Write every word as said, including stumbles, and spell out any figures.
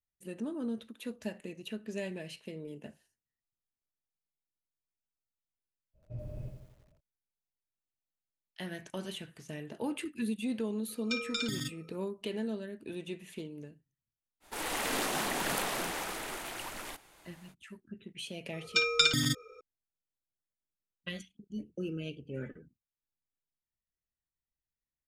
izledim ama Notebook çok tatlıydı. Çok güzel bir aşk filmiydi. Evet, o da çok güzeldi. O çok üzücüydü. Onun sonu çok üzücüydü. O genel olarak üzücü bir filmdi. Evet, çok kötü bir şey gerçekten. Ben şimdi uyumaya gidiyorum.